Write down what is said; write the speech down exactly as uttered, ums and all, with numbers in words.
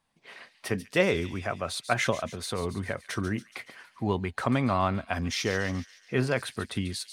Today, we have a special episode. We have Tariq, who will be coming on and sharing his expertise